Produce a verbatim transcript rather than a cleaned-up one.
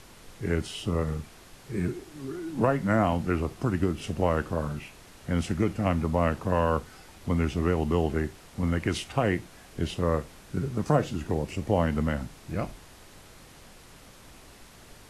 It's uh, it, right now there's a pretty good supply of cars, and it's a good time to buy a car when there's availability. When it gets tight, it's uh, the, the prices go up, supply and demand. Yeah.